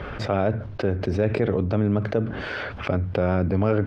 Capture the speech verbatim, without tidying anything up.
ساعات تذاكر قدام المكتب فانت دماغك